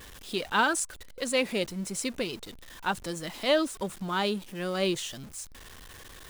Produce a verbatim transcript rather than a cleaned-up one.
he asked, as I had anticipated, after the health of my relations.